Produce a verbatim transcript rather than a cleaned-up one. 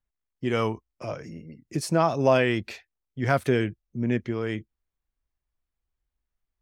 you know, uh, it's not like you have to manipulate